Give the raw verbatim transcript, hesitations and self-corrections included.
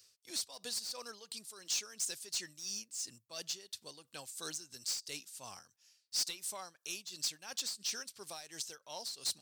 You a small business owner looking for insurance that fits your needs and budget? Well, look no further than State Farm. State Farm agents are not just insurance providers, they're also small